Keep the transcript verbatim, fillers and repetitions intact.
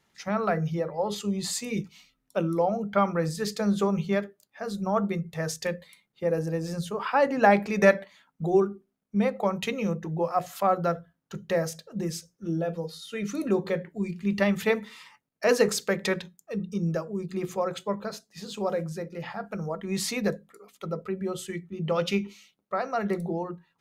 trend line here. Also you see a long-term resistance zone here has not been tested here as a resistance, so highly likely that gold may continue to go up further to test these levels. So if we look at weekly time frame, as expected in the weekly forex forecast, this is what exactly happened. What we see that after the previous weekly doji, primarily gold